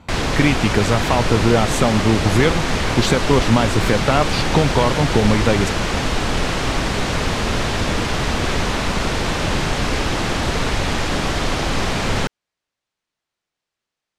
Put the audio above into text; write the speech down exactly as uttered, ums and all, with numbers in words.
Críticas à falta de ação do governo, os setores mais afetados concordam com uma ideia.